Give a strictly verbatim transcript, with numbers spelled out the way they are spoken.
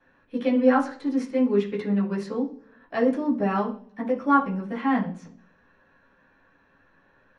He can be asked to distinguish between a whistle, a little bell, and the clapping of the hands.